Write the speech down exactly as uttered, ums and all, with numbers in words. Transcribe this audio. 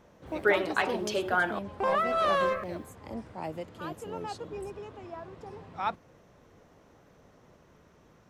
bring, I can take on private events and private cancellation.